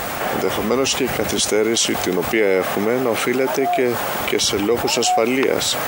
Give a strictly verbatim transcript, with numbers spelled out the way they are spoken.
Ενδεχομένως και η καθυστέρηση την οποία έχουμε να οφείλεται και, και σε λόγους ασφαλείας.